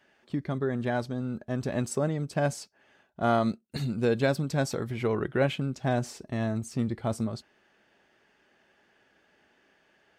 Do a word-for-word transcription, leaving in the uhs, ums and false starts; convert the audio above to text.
Cucumber and Jasmine end-to-end Selenium tests. Um, the Jasmine tests are visual regression tests and seem to cause the most